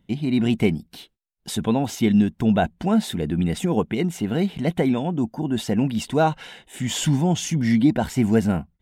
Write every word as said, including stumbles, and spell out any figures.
et les Britanniques. Cependant, si elle ne tomba point sous la domination européenne, c'est vrai, la Thaïlande, au cours de sa longue histoire, fut souvent subjuguée par ses voisins.